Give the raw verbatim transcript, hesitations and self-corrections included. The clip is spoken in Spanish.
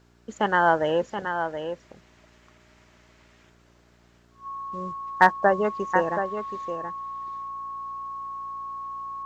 hice nada de eso, nada de eso. Hasta yo quisiera, hasta yo quisiera.